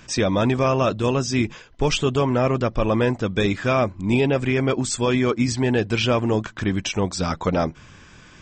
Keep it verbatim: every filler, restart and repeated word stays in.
Reakcija Manivala dolazi pošto Dom naroda parlamenta B i H nije na vrijeme usvojio izmjene državnog krivičnog zakona.